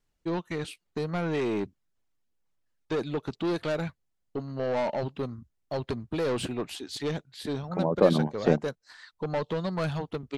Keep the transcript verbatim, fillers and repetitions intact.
Creo que es un tema de, de lo que tú declaras como auto, autoempleo. Si, lo, si, si, es, si es una Como empresa autónomo, que vas sí. a tener como autónomo, es autoempleo.